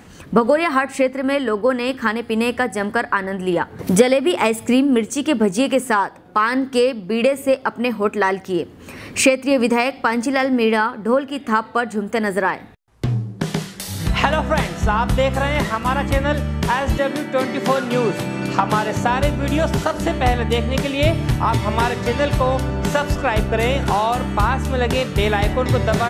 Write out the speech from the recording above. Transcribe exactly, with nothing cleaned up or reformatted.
भगोरिया हाट क्षेत्र में लोगों ने खाने पीने का जमकर आनंद लिया। जलेबी, आइसक्रीम, मिर्ची के भजिए के साथ पान के बीड़े से अपने होठ लाल किए। क्षेत्रीय विधायक पांचीलाल मीणा ढोल की थाप पर झूमते नजर आए। हेलो फ्रेंड्स, आप देख रहे हैं हमारा channel S W twenty four news. हमारे सारे वीडियो सबसे पहले देखने के लिए आप हमारे चैनल को सब्सक्राइब करें और पास में लगे बेल आइकन को दबा